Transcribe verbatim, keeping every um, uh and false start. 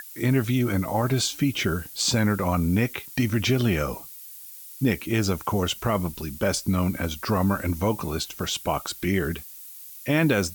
interview an artist feature centered on Nick DiVirgilio. Nick is, of course, probably best known as drummer and vocalist for Spock's Beard, and as